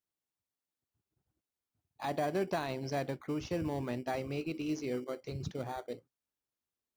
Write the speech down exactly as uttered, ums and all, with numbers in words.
At other times, at a crucial moment, I make it easier for things to happen.